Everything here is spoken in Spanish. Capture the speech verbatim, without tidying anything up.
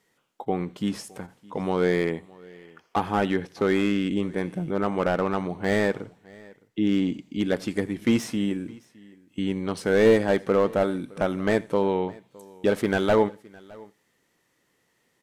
conquista, como de, ajá, yo estoy intentando enamorar a una mujer y, y la chica es difícil y no se deja y pruebo tal, tal método y al final la hago